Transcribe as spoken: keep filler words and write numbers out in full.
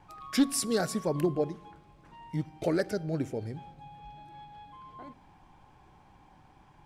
treats me as if I'm nobody. You collected money from him? I,